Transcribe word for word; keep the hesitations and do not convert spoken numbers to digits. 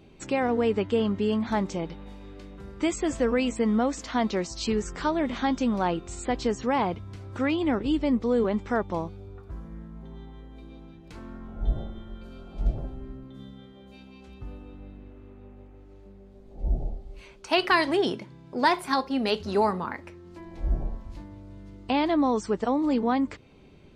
scare away the game being hunted. This is the reason most hunters choose colored hunting lights such as red, green or even blue and purple. Take our lead. Let's help you make your mark. Animals with only one